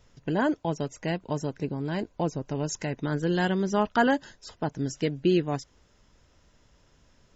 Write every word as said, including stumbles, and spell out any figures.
bilan Ozod Skype, Ozodlik onlayn, Ozod ovoz Skype manzillarimiz orqali suhbatimizga bevosita